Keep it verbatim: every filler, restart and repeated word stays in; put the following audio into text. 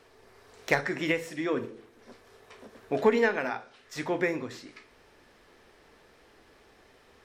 逆ギレするように怒りながら自己弁護し、